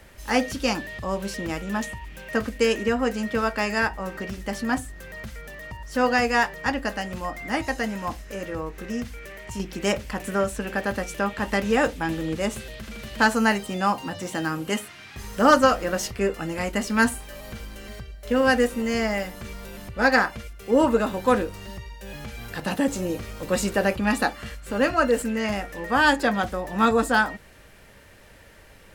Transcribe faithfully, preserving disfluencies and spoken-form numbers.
愛知県大府市にあります特定医療法人協和会がお送りいたします。障害がある方にもない方にもエールを送り、地域で活動する方たちと語り合う番組です。パーソナリティの松下直美です。どうぞよろしくお願いいたします。今日はですね、我が大府が誇る方たちにお越しいただきました。それもですね、おばあちゃまとお孫さん。